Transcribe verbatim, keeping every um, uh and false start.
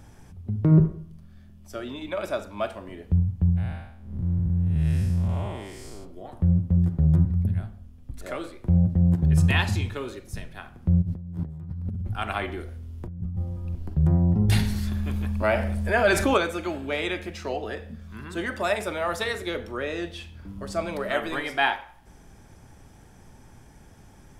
So you, you notice how it's much more muted. Oh, warm. You know, it's yeah. cozy. It's nasty and cozy at the same time. I don't know how you do it. Right? No, and it's cool. It's like a way to control it. Mm-hmm. So if you're playing something, or say it's like a bridge or something where everything. Bring it back.